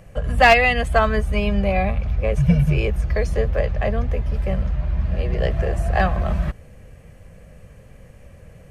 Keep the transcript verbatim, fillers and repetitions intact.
Zaira and Osama's name there. If you guys can see, it's cursive, but I don't think you can. Maybe like this. I don't know.